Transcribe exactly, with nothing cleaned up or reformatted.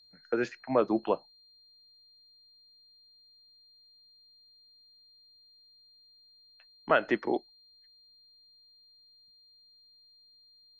Fazes tipo uma dupla. Mano, tipo,